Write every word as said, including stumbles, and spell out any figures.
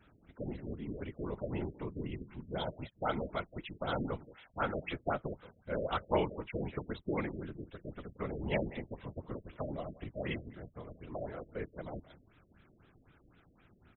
di, di ricollocamento di rifugiati stanno partecipando, hanno accettato, eh, accolto certe questioni, quelle di interpretazione niente in confronto a quello che fanno altri paesi, la Germania, la Svezia, l'altra.